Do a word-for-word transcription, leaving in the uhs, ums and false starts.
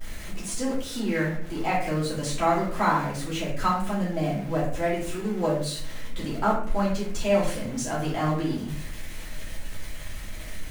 You could still hear the echoes of the startled cries which had come from the men who had threaded through the woods to the up-pointed tail fins of the L B.